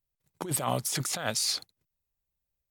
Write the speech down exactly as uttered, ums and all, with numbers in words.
without success.